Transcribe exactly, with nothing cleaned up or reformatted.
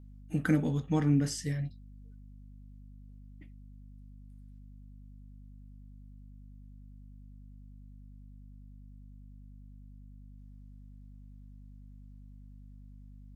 ممكن ابقى بتمرن بس يعني.